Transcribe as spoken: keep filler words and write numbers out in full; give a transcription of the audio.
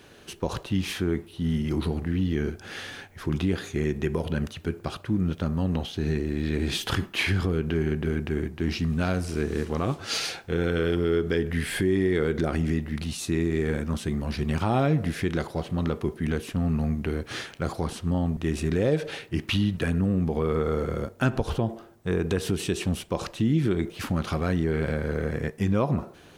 Sportif qui aujourd'hui, euh, il faut le dire, qui déborde un petit peu de partout, notamment dans ces structures de, de, de, de gymnase, et voilà, euh, ben, du fait de l'arrivée du lycée d'enseignement général, du fait de l'accroissement de la population, donc de l'accroissement des élèves, et puis d'un nombre euh, important d'associations sportives qui font un travail euh, énorme.